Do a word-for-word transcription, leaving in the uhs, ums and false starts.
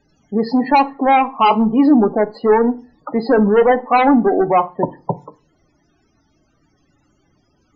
Wissenschaftler haben diese Mutation bisher nur bei Frauen beobachtet.